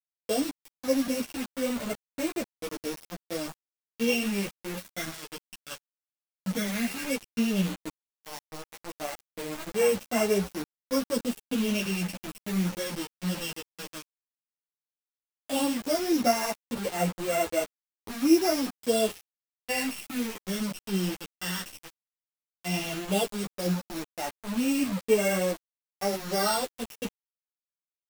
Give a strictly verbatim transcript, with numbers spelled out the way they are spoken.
one validation form and a private validation form being used for validation. So I had a team I'm very excited to work with this community and to continue building innovative programs. And going back to the idea that we don't just pass you into the classroom and let you go through that. We build a lot of